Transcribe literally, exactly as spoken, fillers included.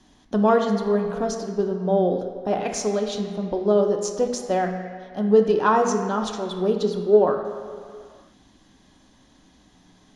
The margins were encrusted with a mold, by exhalation from below that sticks there, and with the eyes and nostrils wages war.